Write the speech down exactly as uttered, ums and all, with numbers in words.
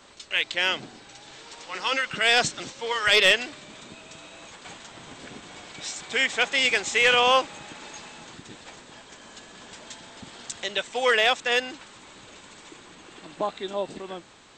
Right, Cam. one hundred crest and four right in. two fifty, you can see it all. Into four left in. I'm backing off from him.